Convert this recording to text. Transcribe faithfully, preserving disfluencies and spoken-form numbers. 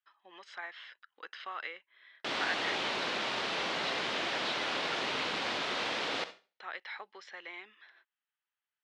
ومسعف وإطفائي طاقة حب وسلام